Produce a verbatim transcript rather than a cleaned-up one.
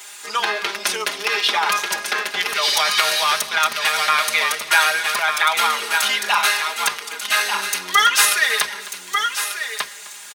No interpolation. You know I know I clap and I get down and I want to kill that. Mercy.